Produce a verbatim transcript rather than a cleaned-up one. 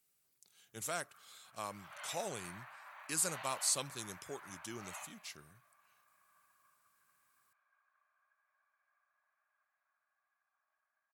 In fact, um, calling isn't about something important you do in the future.